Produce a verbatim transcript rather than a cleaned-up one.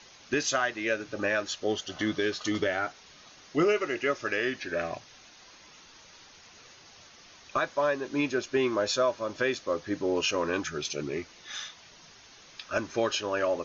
This idea that the man's supposed to do this, do that. We live in a different age now. I find that me just being myself on Facebook, people will show an interest in me. Unfortunately, all the